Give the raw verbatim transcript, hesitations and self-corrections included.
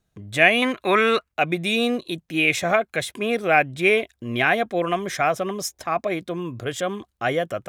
ज़ैन् उल् अबिदीन् इत्येषः कश्मीर् राज्ये न्यायपूर्णं शासनं स्थापयितुं भृशम् अयतत।